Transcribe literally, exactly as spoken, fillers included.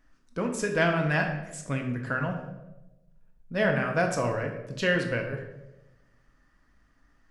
"Don't sit down on that," exclaimed the colonel. "There now, that's all right. The chair's better."